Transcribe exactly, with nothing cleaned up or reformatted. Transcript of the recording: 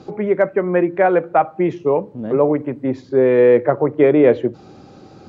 Πήγε κάποια μερικά λεπτά πίσω, ναι. λόγω και της ε, κακοκαιρίας